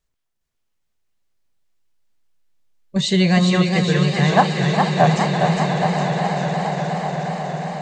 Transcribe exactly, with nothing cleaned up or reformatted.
お尻が匂ってくるみたいな。